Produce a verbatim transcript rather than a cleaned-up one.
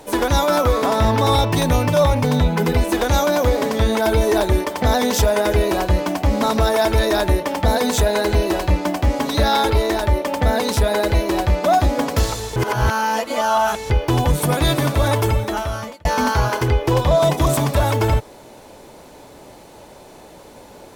Sikana wewe mama wakinondoni sikana wewe yale yale maisha yale yale mama yale yale maisha yale yale yale yale maisha yale yale adia uswalini kwetu aida oh kusukana